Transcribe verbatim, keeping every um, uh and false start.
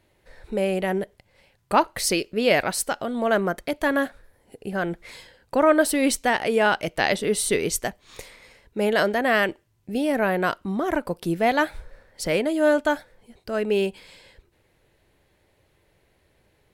Meidän kaksi vierasta on molemmat etänä ihan koronasyistä ja etäisyyssyistä. Meillä on tänään vieraina Marko Kivelä Seinäjoelta, toimii